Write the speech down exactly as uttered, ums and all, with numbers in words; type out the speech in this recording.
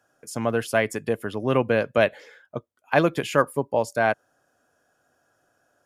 At some other sites, it differs a little bit, but uh, I looked at Sharp Football Stats.